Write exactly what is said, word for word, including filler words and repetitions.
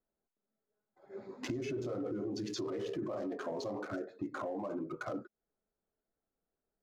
Tierschützer empören sich zu Recht über eine Grausamkeit, die kaum einem bekannt ist.